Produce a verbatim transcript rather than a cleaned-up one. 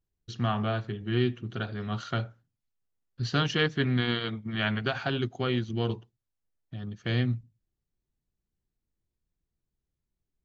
تسمع بقى في البيت وتريح دماغها. بس أنا شايف إن يعني ده حل كويس برضه، يعني فاهم.